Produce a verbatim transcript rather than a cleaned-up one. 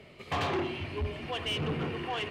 Não pone, não pone.